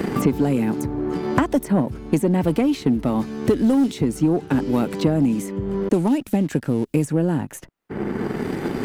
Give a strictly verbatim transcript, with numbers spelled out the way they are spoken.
layout. At the top is a navigation bar that launches your at-work journeys. The right ventricle is relaxed.